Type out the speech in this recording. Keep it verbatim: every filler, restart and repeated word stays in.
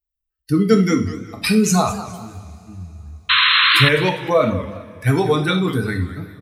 등등등. 판사, 대법관, 대법원장도 대상입니까?